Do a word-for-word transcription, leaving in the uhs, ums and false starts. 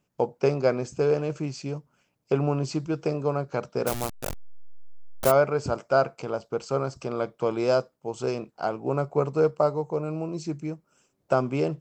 obtengan este beneficio, el municipio tenga una cartera más grande. Cabe resaltar que las personas que en la actualidad poseen algún acuerdo de pago con el municipio también